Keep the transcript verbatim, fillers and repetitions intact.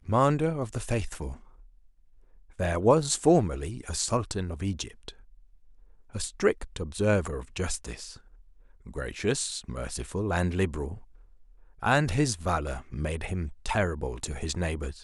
Commander of the faithful, there was formerly a Sultan of Egypt, a strict observer of justice, gracious, merciful, and liberal, and his valour made him terrible to his neighbours.